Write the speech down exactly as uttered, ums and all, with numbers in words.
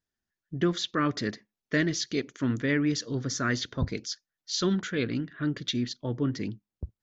Dove sprouted, then escaped from various oversized pockets, some trailing handkerchiefs or bunting.